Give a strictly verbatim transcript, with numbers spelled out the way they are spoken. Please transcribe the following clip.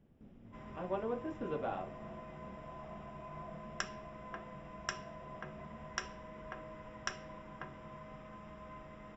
I wonder what this is about.